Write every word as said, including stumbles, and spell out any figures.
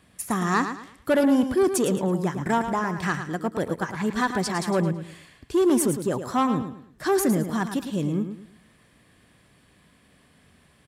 สากรณีพืช จี เอ็ม โอ อย่างรอบด้านค่ะแล้วก็เปิดโอกาสให้ภาคประชาชนที่มีส่วนเกี่ยวข้องเข้าเสนอความคิดเห็น